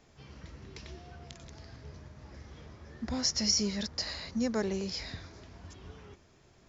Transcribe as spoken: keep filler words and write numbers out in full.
баста зиверт не болей